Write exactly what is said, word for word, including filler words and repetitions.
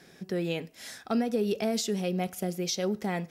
A megyei első hely megszerzése után